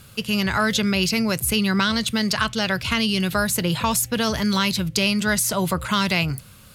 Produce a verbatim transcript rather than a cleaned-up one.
Taking an urgent meeting with senior management at Letterkenny University Hospital in light of dangerous overcrowding.